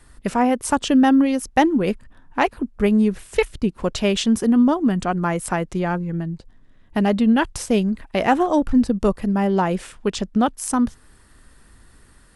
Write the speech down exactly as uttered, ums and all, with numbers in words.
If I had such a memory as Benwick, I could bring you fifty quotations in a moment on my side the argument, and I do not think I ever opened a book in my life which had not some